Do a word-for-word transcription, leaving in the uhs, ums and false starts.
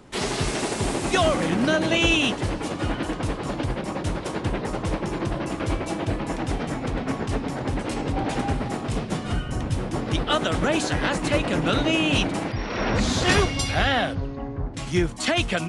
You're in the lead! The other racer has taken the lead! Superb! You've taken